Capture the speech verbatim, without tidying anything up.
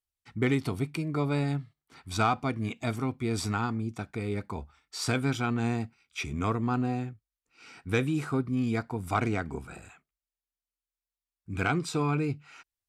Byli to vikingové, v západní Evropě známí také jako Seveřané či Normané, ve východní jako Varjagové. Drancoali